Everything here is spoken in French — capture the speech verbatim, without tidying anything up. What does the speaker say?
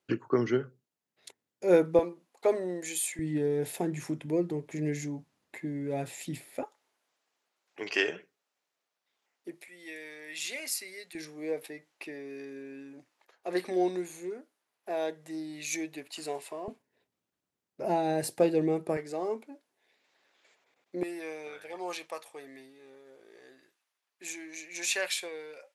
Du coup, comme jeu? Heu, ben, comme je suis, heu, fan du football, donc je ne joue qu'à FIFA OK. et puis, heu, j'ai essayé de jouer avec, heu, avec mon neveu à des jeux de petits enfants, à Spider-Man par exemple, mais heu, Ouais. vraiment j'ai pas trop aimé, heu, je je je cherche, heu